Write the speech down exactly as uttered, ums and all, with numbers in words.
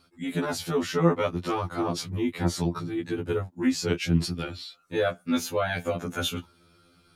You can ask Phil Shaw about the dark arts of Newcastle because he did a bit of research into this. Yeah, and that's why I thought that this was